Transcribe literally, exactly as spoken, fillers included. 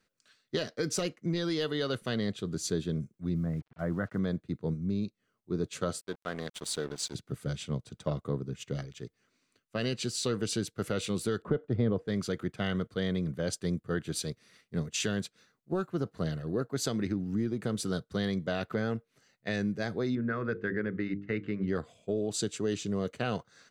Yeah, it's like nearly every other financial decision we make. I recommend people meet with a trusted financial services professional to talk over their strategy. Financial services professionals, they're equipped to handle things like retirement planning, investing, purchasing, you know, insurance. Work with a planner. Work with somebody who really comes from that planning background. And that way you know that they're going to be taking your whole situation into account.